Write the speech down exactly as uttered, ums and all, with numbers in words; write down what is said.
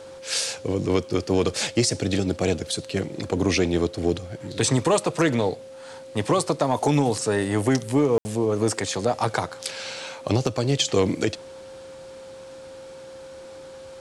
в, в, в эту воду. Есть определенный порядок все-таки погружения в эту воду. То есть не просто прыгнул, не просто там окунулся и вы, вы, вы, выскочил, да? А как? Надо понять, что эти